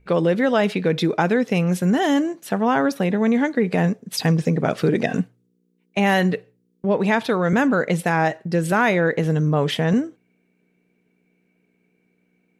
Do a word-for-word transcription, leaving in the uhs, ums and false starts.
go live your life, you go do other things. And then several hours later, when you're hungry again, it's time to think about food again. And what we have to remember is that desire is an emotion.